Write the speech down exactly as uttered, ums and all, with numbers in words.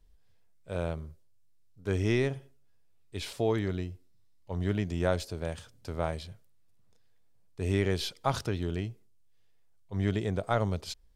Um, de Heer is voor jullie om jullie de juiste weg te wijzen. De Heer is achter jullie om jullie in de armen te